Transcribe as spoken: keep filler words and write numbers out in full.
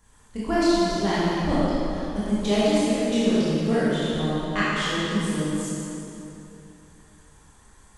The question is blandly put, but the judge's incredulity verged upon actual insolence.